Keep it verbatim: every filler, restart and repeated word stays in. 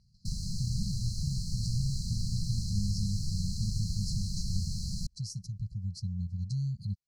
Just the typical routine I'm able to do.